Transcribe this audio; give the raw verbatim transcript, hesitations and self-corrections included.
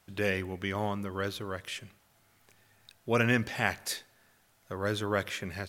today will be on the resurrection. What an impact the resurrection has